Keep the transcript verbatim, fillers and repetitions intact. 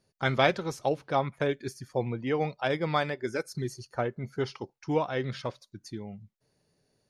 Ein weiteres Aufgabenfeld ist die Formulierung allgemeiner Gesetzmäßigkeiten für Struktureigenschaftsbeziehungen.